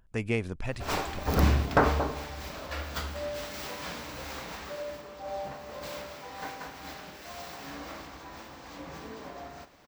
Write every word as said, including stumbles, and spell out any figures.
They gave the petticoat to him.